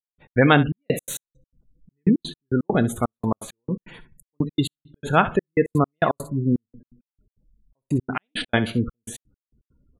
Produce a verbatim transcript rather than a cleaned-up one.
Wenn man die jetzt nimmt, diese Lorentz-Transformation, und ich betrachte jetzt mal mehr aus diesem, diesem Einsteinschen Prinzip,